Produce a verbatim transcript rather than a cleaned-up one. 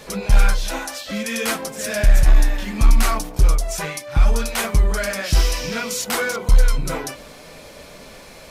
Menage, speed it up a tad. Keep my mouth duct tape, I would never rag. Never swear, no.